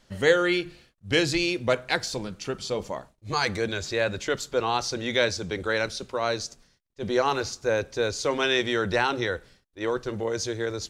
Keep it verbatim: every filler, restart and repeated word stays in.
Very busy, but excellent trip so far. My goodness, yeah, the trip's been awesome. You guys have been great. I'm surprised, to be honest, that uh, so many of you are down here. The Orton boys are here this